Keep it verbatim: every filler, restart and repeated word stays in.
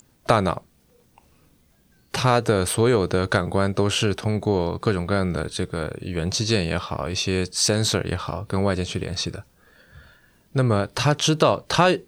大脑，它的所有的感官都是通过各种各样的这个元器件也好，一些 sensor 也好，跟外界去联系的。那么他知道，他